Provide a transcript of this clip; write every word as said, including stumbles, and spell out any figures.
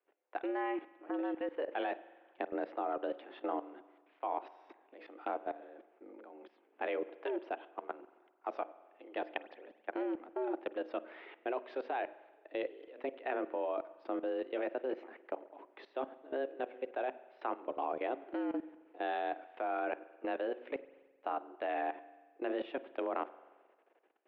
Nej, nej men precis. Eller kan det snarare bli kanske någon fas, liksom övergångsperiod, typ så här. Ja, men, alltså, ganska naturligt kan mm. att, att det blir så. Men också så här, jag tänker även på, som vi, jag vet att vi snackade om också när vi, när vi flyttade, sambolagen. Mm. Eh, för när vi flyttade, när vi köpte våran